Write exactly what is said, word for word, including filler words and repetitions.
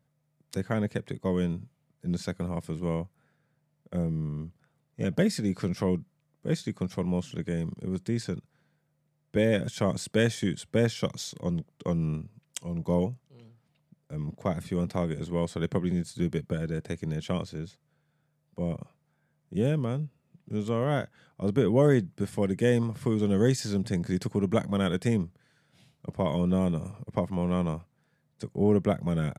they kind of kept it going in the second half as well. Um, yeah, basically controlled, basically controlled most of the game. It was decent. Bare shots, bare shoots, bare shots on on on goal. Mm. Um, quite a few on target as well. So they probably need to do a bit better there, taking their chances. But yeah, man, it was all right. I was a bit worried before the game. I thought he was on a racism thing because he took all the black men out of the team, apart from Onana. Apart from Onana, took all the black men out.